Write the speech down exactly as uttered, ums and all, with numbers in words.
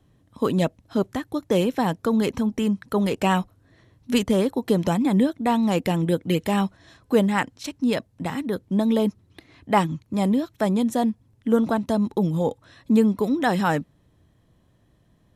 hội nhập, hợp tác quốc tế và công nghệ thông tin, công nghệ cao. Vị thế của Kiểm toán Nhà nước đang ngày càng được đề cao, quyền hạn, trách nhiệm đã được nâng lên. Đảng, Nhà nước và nhân dân luôn quan tâm ủng hộ, nhưng cũng đòi hỏi